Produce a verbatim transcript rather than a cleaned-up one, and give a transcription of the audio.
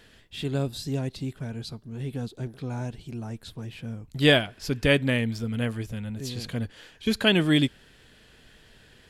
she loves the I T crowd or something. And he goes, I'm glad he likes my show. Yeah, so Dead names them and everything, and it's yeah. just kind of, just kind of really.